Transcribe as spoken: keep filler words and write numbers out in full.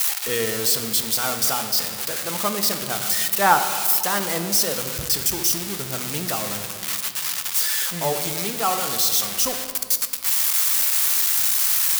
øh, som, som vi snakkede om i starten af serien. Der, der må komme et eksempel her. Der, der er en anden serie, der på T V to Zulu, der hedder Minkavlerne. Mm. Og i Minkavlerne sæson to,